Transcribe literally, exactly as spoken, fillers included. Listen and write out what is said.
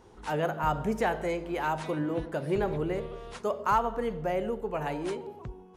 अगर आप भी चाहते हैं कि आपको लोग कभी ना भूले तो आप अपनी वैल्यू को बढ़ाइए